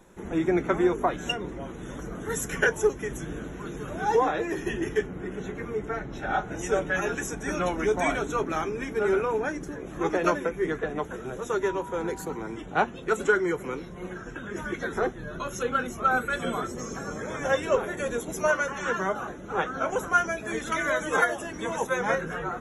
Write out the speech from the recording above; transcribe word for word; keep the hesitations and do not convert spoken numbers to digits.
Are you going to cover your face? I'm scared talking to you. Why? Because you're giving me back chat. And you're not getting listen, do your, no you're doing your job. Like, I'm leaving you alone. Why are you talking? You're getting off it. You're getting off it. That's why I'm getting off uh, next up, man. Huh? You have to drag me off, man. Okay. Oh, so you got any spare Benjamins? Hey, yo, video this. What's my man doing, bro? Right. What's my man doing? You're trying to take me off, man.